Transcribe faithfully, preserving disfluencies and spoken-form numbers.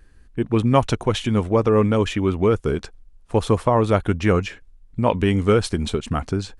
It was not a question of whether or no she was worth it, for so far as I could judge, not being versed in such matters,